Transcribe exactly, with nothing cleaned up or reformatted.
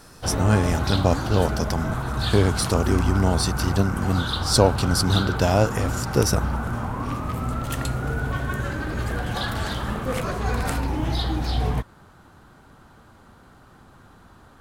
Så nu har jag egentligen bara pratat om högstadie- och gymnasietiden, men sakerna som hände därefter sen.